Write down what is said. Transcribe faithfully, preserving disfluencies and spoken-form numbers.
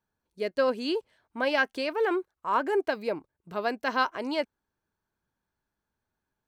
यतो हि मया केवलम् आगन्तव्यम्, भवन्तः अन्यत्